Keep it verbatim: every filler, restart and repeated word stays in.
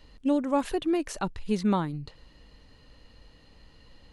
Lord Rufford makes up his mind.